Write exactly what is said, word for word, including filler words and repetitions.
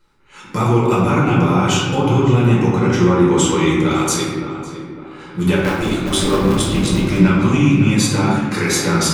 Pavol a Barnabáš odhodlane pokračovali vo svojej práci. Vďaka ich usilovnosti vznikli na mnohých miestach kresťanské